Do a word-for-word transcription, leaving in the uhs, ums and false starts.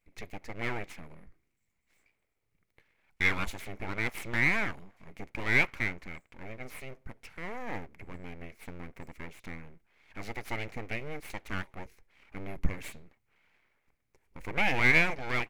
to get to know each other. I watch people not smile, or get eye contact, or even seem perturbed when they meet someone for the first time, as if it's an inconvenience to talk with a new person. Well, for me, I like